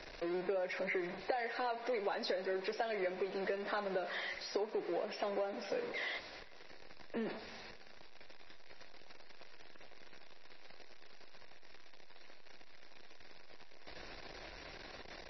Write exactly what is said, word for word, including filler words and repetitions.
一个城市，但是它不完全就是这三个语言不一定跟他们的所属国相关，所以嗯。